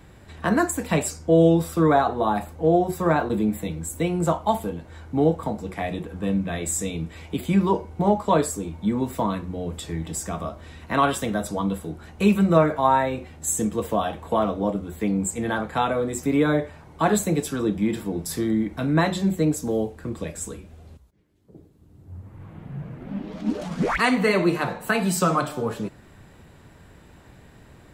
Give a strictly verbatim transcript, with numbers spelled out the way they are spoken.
And that's the case all throughout life, all throughout living things. Things are often more complicated than they seem. If you look more closely, you will find more to discover. And I just think that's wonderful. Even though I simplified quite a lot of the things in an avocado in this video, I just think it's really beautiful to imagine things more complexly. And there we have it. Thank you so much for watching.